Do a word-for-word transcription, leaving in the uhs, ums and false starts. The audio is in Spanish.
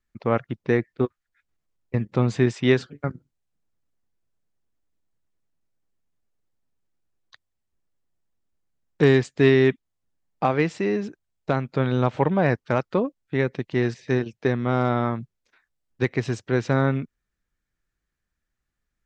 arquitectos. Entonces, sí es una... Este, a veces, tanto en la forma de trato, fíjate que es el tema de que se expresan